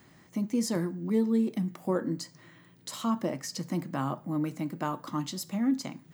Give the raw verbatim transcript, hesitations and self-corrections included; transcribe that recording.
I think these are really important topics to think about when we think about conscious parenting.